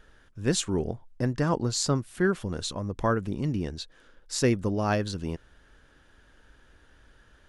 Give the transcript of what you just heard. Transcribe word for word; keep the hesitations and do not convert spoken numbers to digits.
This rule, and doubtless some fearfulness on the part of the Indians, saved the lives of the